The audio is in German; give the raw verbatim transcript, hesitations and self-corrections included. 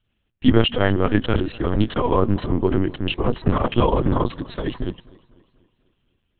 Bieberstein war Ritter des Johanniterordens und wurde mit dem Schwarzen Adlerorden ausgezeichnet.